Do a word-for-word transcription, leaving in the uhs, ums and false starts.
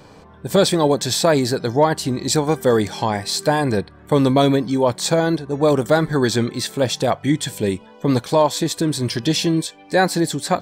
The first thing I want to say is that the writing is of a very high standard. From the moment you are turned, the world of vampirism is fleshed out beautifully, from the class systems and traditions, down to little touches